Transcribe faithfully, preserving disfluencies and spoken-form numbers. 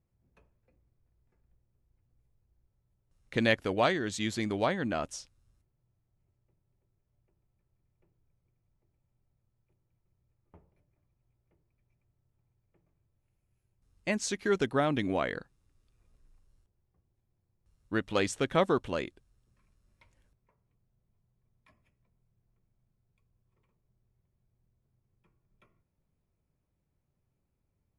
Connect the wires using the wire nuts. And secure the grounding wire. Replace the cover plate.